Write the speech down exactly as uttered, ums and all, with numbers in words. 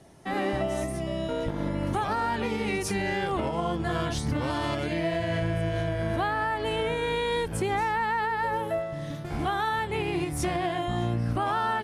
Хвалите, Он наш Творец. Хвалите, хвалите, хвалите.